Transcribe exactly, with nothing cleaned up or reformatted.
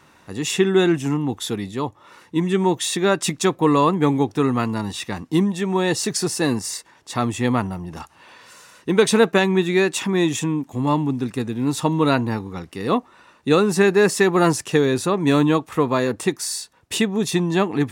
아주 신뢰를 주는 목소리죠. 임진목 씨가 직접 골라온 명곡들을 만나는 시간, 임진모의 식스센스, 잠시 후에 만납니다. 임백천의 백뮤직에 참여해 주신 고마운 분들께 드리는 선물 안내하고 갈게요. 연세대 세브란스 케어에서 면역 프로바이오틱스, 피부 진정 리프